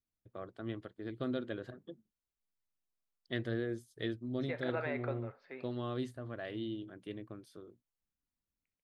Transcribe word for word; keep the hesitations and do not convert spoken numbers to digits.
Ecuador también, porque es el cóndor de los Alpes. Entonces es Sí, bonito acá ver también hay cómo, cóndor, sí. cómo avista por ahí, mantiene con su,